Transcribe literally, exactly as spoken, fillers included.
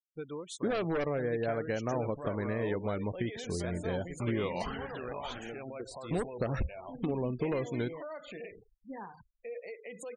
Työvuorojen jälkeen nauhoittaminen ei ole maailman fiksuin idea. Joo. Mutta mulla on tulos nyt